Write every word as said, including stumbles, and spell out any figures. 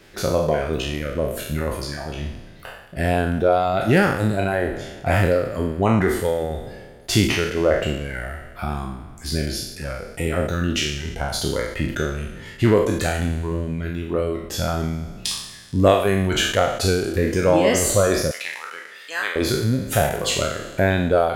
because I love biology, I love neurophysiology. And uh, yeah, and, and I, I had a, a wonderful teacher, director there. Um, his name is uh, A R Gurney Junior He passed away, Pete Gurney. He wrote The Dining Room, and he wrote um, Loving, which got to, they did all yes. over the place. That became quite big. Yeah. He's a fabulous writer. And uh,